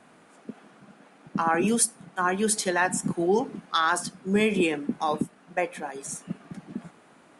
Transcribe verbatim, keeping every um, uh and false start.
“Are you are you still at school?” asked Miriam of Beatrice.